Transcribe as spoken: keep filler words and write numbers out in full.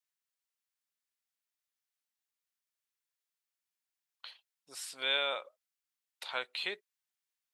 Das wäre Talkeet.